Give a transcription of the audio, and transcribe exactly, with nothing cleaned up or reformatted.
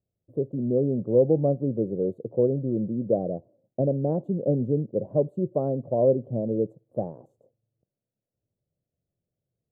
fifty million global monthly visitors, according to Indeed data, and a matching engine that helps you find quality candidates fast.